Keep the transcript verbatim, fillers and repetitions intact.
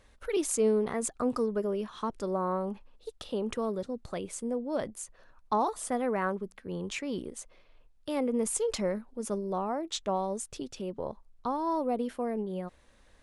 Pretty soon, as Uncle Wiggily hopped along, he came to a little place in the woods, all set around with green trees. And in the center was a large doll's tea table, all ready for a meal.